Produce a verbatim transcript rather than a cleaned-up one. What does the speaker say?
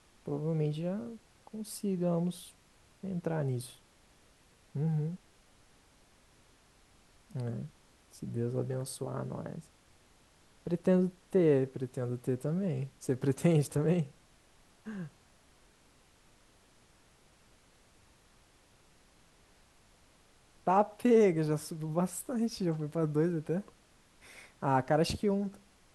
provavelmente já consigamos entrar nisso. Uhum. É. Se Deus abençoar nós. Pretendo ter, pretendo ter também. Você pretende também? Tá pega, já subiu bastante, já foi pra dois até. Ah, cara, acho que um.